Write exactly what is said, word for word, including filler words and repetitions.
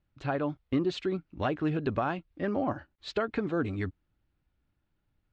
title, industry, likelihood to buy, and more. Start converting your